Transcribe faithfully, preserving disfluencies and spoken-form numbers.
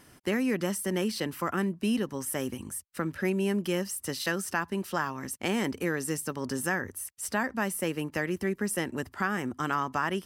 They're your destination for unbeatable savings, from premium gifts to show-stopping flowers and irresistible desserts. Start by saving thirty-three percent with Prime on all body